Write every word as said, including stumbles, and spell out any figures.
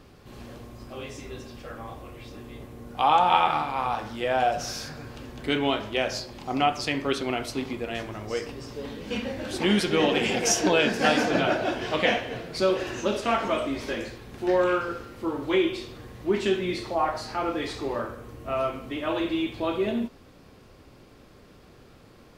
How easy it is to turn off when you're sleepy. Ah, yes. Good one, yes. I'm not the same person when I'm sleepy than I am when I'm awake. Snooze ability, excellent, nicely done. Okay, so let's talk about these things. For, for weight, which of these clocks, how do they score? Um, the L E D plug-in?